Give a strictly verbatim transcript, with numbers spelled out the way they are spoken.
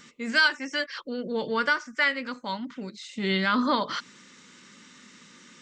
你知道，其实我我我当时在那个黄浦区，然后